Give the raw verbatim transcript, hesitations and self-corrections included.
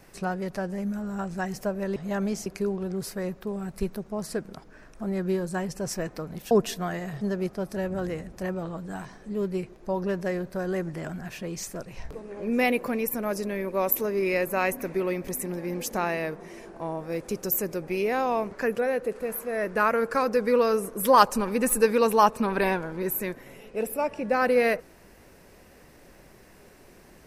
Slavija je tada imala zaista veliki, ja mislim, ugled u svetu, a Tito posebno. On je bio zaista svetovničan. Učno je da bi to trebali, trebalo da ljudi pogledaju, to je lep deo naše istorije. Meni ko nisam rođena u Jugoslaviji je zaista bilo impresivno da vidim šta je ovaj, Tito sve dobijao. Kad gledate te sve darove, kao da je bilo zlatno, vidi se da je bilo zlatno vreme, mislim, jer svaki dar je